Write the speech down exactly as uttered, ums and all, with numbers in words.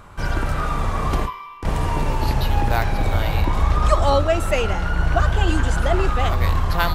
It's too back tonight. You always say that. Why can't you just let me vent? Okay, time